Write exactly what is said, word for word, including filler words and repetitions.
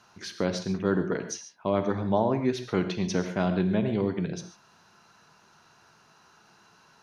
expressed in vertebrates. However, homologous proteins are found in many organisms.